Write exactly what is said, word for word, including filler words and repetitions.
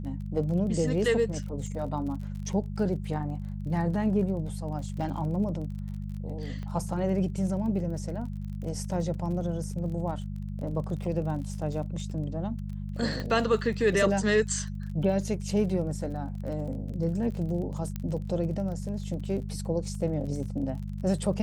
mi? Ve bunu devreye Kesinlikle sokmaya evet. çalışıyor adamlar. Çok garip yani. Nereden geliyor bu savaş? Ben anlamadım. Ee, hastanelere gittiğin zaman bile mesela e, staj yapanlar arasında bu var. E, Bakırköy'de ben staj yapmıştım bir dönem. Ee, Ben de Bakırköy'de mesela yaptım evet. gerçek şey diyor mesela. e, dediler ki bu has- doktora gidemezsiniz çünkü psikolog istemiyor vizitinde. Mesela çok